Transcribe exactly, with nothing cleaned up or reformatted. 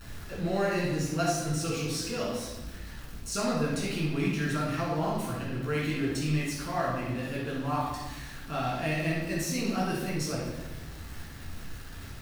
more in his less than social skills. Some of them taking wagers on how long for him to break into a teammate's car, maybe that had been locked, uh, and, and, and seeing other things like